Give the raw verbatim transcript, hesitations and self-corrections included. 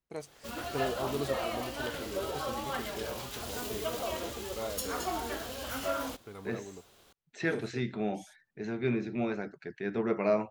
Tras, pero a uno le sorprende mucho la comida. Pues te digo que hay muchas personas que dicen la comida central y se enamora a uno. Es cierto, sí, como eso que uno dice como exacto, que tiene todo preparado.